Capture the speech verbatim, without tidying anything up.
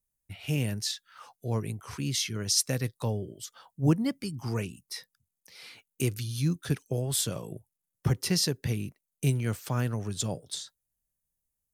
enhance or increase your aesthetic goals, wouldn't it be great if you could also participate in your final results?